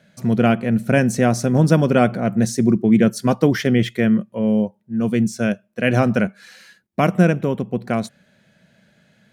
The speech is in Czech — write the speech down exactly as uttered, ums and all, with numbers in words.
Modrák and Friends. Já jsem Honza Modrák a dnes si budu povídat s Matoušem Ježkem o novince Threat Hunter. Partnerem tohoto podcastu